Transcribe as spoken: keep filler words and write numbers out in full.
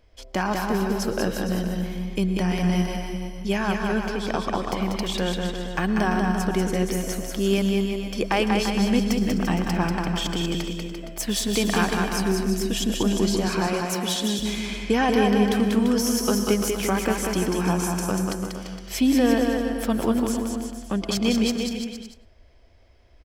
dafür zu öffnen, in deine, ja, wirklich auch authentische Andahmen zu dir selbst zu gehen, die eigentlich mitten im Alltag entsteht, zwischen den Atemzügen, zwischen Unsicherheit, zwischen, ja, den To-Dos und den Struggles, die du hast. Und viele von uns, und ich nehme mich